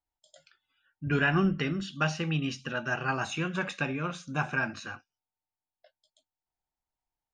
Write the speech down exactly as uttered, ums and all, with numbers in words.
Durant un temps va ser ministre de Relacions Exteriors de França.